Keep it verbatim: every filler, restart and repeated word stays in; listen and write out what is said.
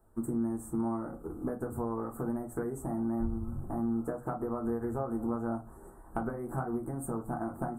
something is more better for, for the next race, and, and, and just happy about the result. It was a, a very hard weekend, so th thanks